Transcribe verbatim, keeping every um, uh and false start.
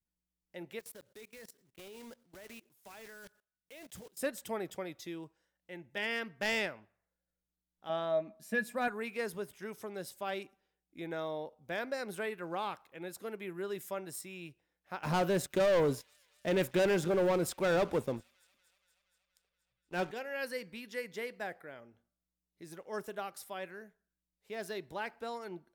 and gets the biggest game-ready fighter in tw- since twenty twenty-two, and bam, bam. Um, since Rodriguez withdrew from this fight, you know, Bam Bam's ready to rock, and it's going to be really fun to see how, how this goes, and if Gunner's going to want to square up with him. Now, Gunner has a B J J background. He's an orthodox fighter. He has a black belt in